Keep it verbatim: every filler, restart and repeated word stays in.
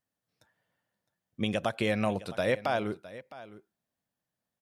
Minkä takia en ollut tätä epäily,